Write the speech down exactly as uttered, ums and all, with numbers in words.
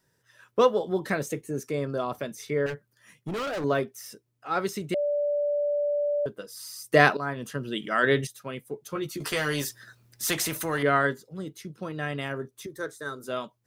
But we'll, we'll kind of stick to this game, the offense here. You know what I liked? Obviously, with the stat line in terms of the yardage, twenty-four, twenty-two carries, sixty-four yards, only a two point nine average, two touchdowns though.